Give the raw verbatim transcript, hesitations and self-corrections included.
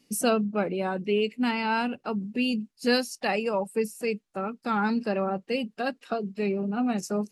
सब बढ़िया। देखना यार, अभी जस्ट आई ऑफिस से, इतना काम करवाते इतना थक गई हूँ ना मैं तो।